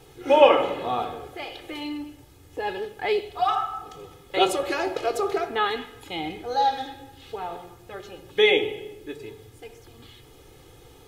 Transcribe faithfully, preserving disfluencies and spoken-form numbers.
four, five, six, seven, eight. Oh. eight. That's okay. That's okay. nine, ten, eleven, twelve, thirteen. Bing. fifteen. sixteen.